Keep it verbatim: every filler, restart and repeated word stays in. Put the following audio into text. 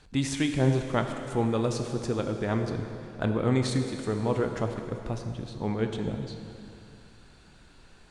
These three kinds of craft formed the lesser flotilla of the Amazon, and were only suited for a moderate traffic of passengers or merchandise.